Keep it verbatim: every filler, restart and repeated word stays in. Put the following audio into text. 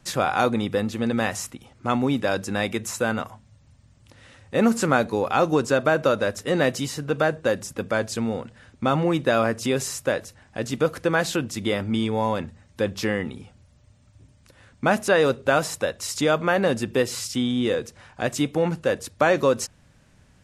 agni Benjamin mesti, mamuida dznagid stano. Enotsamago algo zabadodats inajis the baddads the badzamoon, mamuida hajiostats, ajibuktamashudzige miwan, the journey. Matsayot daustats, job mano de best years, ajipumtats, by God's